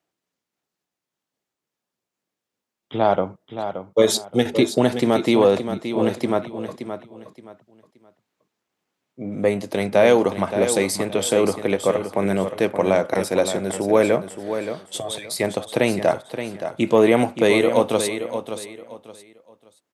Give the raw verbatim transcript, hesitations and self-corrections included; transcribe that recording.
Claro, pues un esti un estimativo de un estimativo un estimativo un estimativo un estimativo veinte, treinta euros más los seiscientos euros que le corresponden a usted por la cancelación de su vuelo, son seiscientos treinta y podríamos pedir otros